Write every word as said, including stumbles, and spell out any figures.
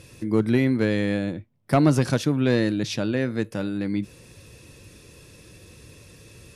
גודלים, וכמה זה חשוב לשלב את הלמידה.